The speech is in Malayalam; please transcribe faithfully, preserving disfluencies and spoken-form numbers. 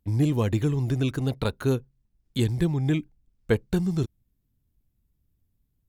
മുന്നിൽ വടികൾ ഉന്തി നിൽക്കുന്ന ട്രക്ക് എന്റെ മുന്നിൽ പെട്ടെന്ന് നിർ